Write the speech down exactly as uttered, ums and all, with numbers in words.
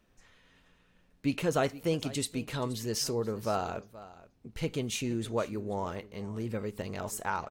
because I think it just becomes this sort of uh, pick and choose what you want and leave everything else out.